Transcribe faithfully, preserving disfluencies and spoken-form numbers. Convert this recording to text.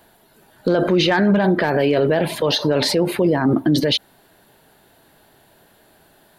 La pujant brancada i el verd fosc del seu fullam ens deixaven